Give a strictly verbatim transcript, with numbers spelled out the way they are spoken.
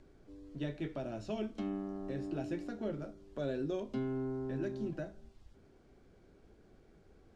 ya que para sol es la sexta cuerda, para el do es la quinta